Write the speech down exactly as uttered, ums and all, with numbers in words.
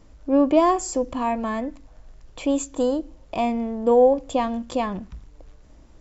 Rubiah Suparman Twisstii and Low Thia Khiang